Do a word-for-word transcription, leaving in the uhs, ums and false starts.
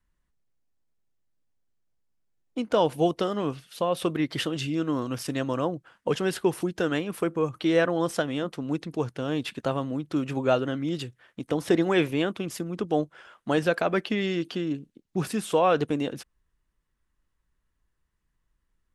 Então, voltando só sobre questão de ir no, no cinema ou não, a última vez que eu fui também foi porque era um lançamento muito importante, que estava muito divulgado na mídia, então seria um evento em si muito bom. Mas acaba que, que por si só, dependendo,